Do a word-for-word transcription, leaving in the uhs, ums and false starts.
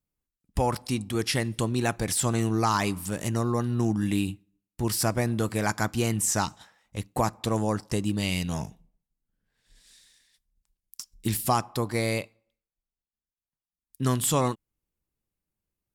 porti duecentomila persone in un live e non lo annulli, pur sapendo che la capienza è quattro volte di meno. Il fatto che non solo